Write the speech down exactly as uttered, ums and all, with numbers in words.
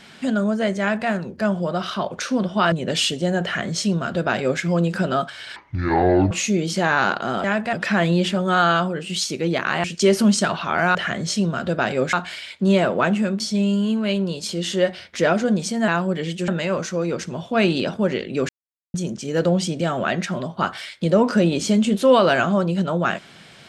越能够在家干干活的好处的话，你的时间的弹性嘛，对吧？有时候你可能你要去一下呃家干看医生啊，或者去洗个牙呀，是接送小孩啊，弹性嘛，对吧？有时候你也完全不行，因为你其实只要说你现在啊，或者是就是没有说有什么会议或者有紧急的东西一定要完成的话，你都可以先去做了，然后你可能晚